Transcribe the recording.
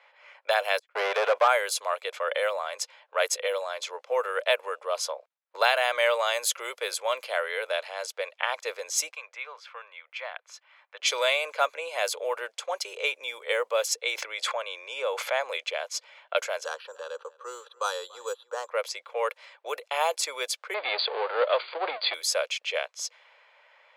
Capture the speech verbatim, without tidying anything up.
That has created a buyer's market for airlines, writes airlines reporter Edward Russell. LATAM Airlines Group is one carrier that has been active in seeking deals for new jets. The Chilean company has ordered twenty-eight new Airbus A three twenty neo family jets, a transaction that, if approved by a U S bankruptcy court, would add to its previous order of forty-two such jets.